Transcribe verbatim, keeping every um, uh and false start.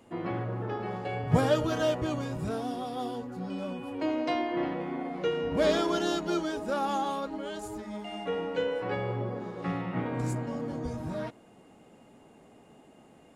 Where would I be without love? Where would I be without mercy? There's no me without.